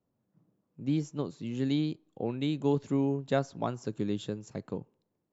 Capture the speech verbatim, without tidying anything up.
these notes usually only go through just one circulation cycle